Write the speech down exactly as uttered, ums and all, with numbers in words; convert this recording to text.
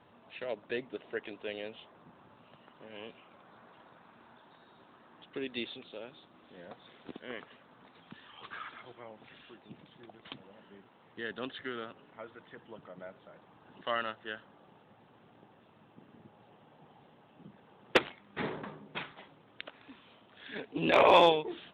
Show how big the frickin' thing is. Alright. It's pretty decent size. Yeah. Alright. Oh god, I hope I don't freaking screw this one up, dude. Yeah, don't screw that. How's the tip look on that side? Far enough, yeah. No!